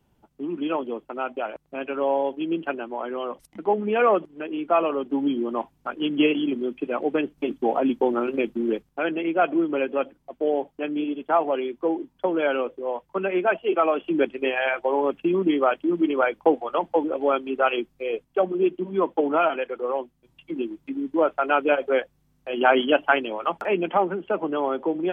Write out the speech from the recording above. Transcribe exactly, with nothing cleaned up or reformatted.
လူလေးထောင်ကျော်ဆန္ဒပြတယ်အဲတော်တော်ပြင်းပြင်းထန်ထန်ပေါ့အဲတော့အကုမ္ပဏီကတော့နေကားတော့တူးပြီပေါ့နော်အင်ဂျီလိုမျိုးဖြစ်တဲ့ open space ပေါ့အဲ့ဒီပုံစံနဲ့တူးတယ်ဒါပေမဲ့နေကားတူးရင်လည်းသူကအပေါ်ညမီတခြားဟိုတွေကုတ်ထုတ်လိုက်ရတော့ဆိုတော့ခုနှစ်ဧကရှစ်ကားလောက်ရှိမှတင်တယ်အကောင်လုံးထီးဦးတွေပါထီးဦးတွေပါခုတ်ပေါ့နော်ခုတ်အပေါ်မြေသားတွေကြောက်မလေးတူးပြီးတော့ပုံထားတာလည်းတော်တော်တော့ရှိနေပြီဒီလူကဆန္ဒပြတဲ့အတွက်ယာယီရက်ဆိုင်နေပေါ့နော်အဲ့၂၀၁၉မှာကုမ္ပဏီက